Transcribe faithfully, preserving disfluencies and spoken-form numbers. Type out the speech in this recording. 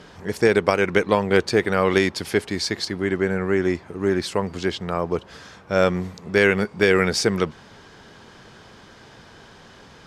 If they'd have batted a bit longer, taken our lead to fifty, sixty, we'd have been in a really, really strong position now. But um, they're in a, they're in a similar